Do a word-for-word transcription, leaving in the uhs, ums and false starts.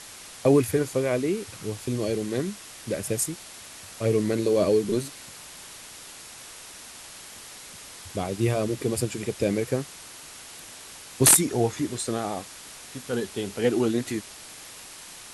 اول فيلم اتفرج عليه هو فيلم ايرون مان، ده اساسي. ايرون مان اللي هو اول جزء. بعديها ممكن مثلا تشوفي كابتن امريكا. بصي هو في بص انا في طريقتين. الطريقه الاولى اللي انت